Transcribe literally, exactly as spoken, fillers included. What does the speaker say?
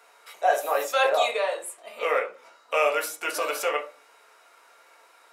That's nice. Fuck you guys. I hate All right. Uh, there's there's so there's seven.